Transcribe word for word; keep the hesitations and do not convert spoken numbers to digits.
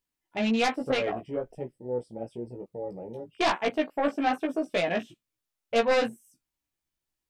I mean, you have to Sorry, take... did you have to take four semesters of a foreign language? Yeah, I took four semesters of Spanish. It was...